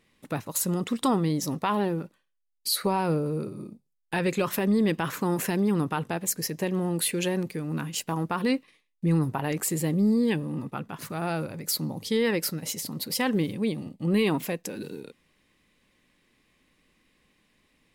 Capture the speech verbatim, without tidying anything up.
pas forcément tout le temps, mais ils en parlent soit euh, avec leur famille, mais parfois en famille, on n'en parle pas parce que c'est tellement anxiogène qu'on n'arrive pas à en parler, mais on en parle avec ses amis, on en parle parfois avec son banquier, avec son assistante sociale, mais oui, on, on est en fait... Euh,